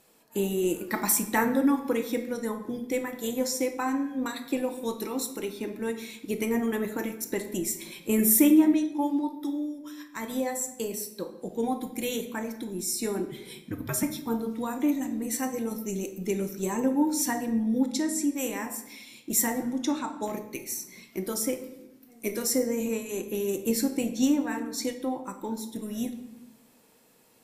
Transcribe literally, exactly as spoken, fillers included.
eh, capacitándonos, por ejemplo, de algún tema que ellos sepan más que los otros, por ejemplo, y que tengan una mejor expertise. Enséñame cómo tú harías esto, o cómo tú crees, cuál es tu visión. Lo que pasa es que cuando tú abres las mesas de los, de, de los diálogos, salen muchas ideas y salen muchos aportes. Entonces, entonces de, eh, eso te lleva, ¿no es cierto?, a construir